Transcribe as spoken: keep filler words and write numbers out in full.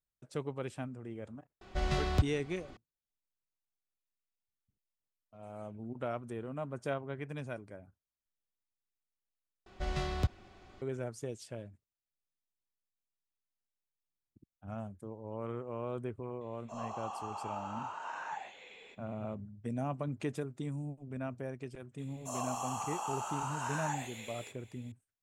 बच्चों को परेशान थोड़ी करना है, बट ये है कि आ, बूट आप दे रहे हो ना, बच्चा आपका कितने साल का है? तो हिसाब से अच्छा है। हाँ तो और और देखो, और मैं एक आध सोच रहा हूँ। आ, बिना पंख के चलती हूँ, बिना पैर के चलती हूँ, बिना पंखे उड़ती हूँ, बिना मुंह के बात करती हूँ।